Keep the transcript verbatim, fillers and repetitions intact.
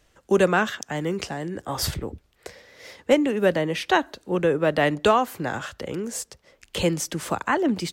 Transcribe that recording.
oder mach einen kleinen Ausflug. Wenn du über deine Stadt oder über dein Dorf nachdenkst, kennst du vor allem die